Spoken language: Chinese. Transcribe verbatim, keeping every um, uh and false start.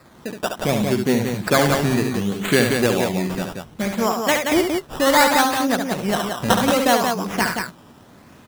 这样就变成高薪的朋友，虽然是在网页上。没错，但哎，说到高薪的朋友，然后又在网上。